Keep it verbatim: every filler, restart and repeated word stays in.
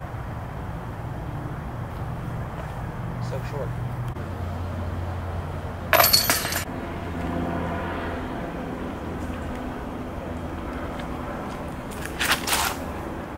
So short.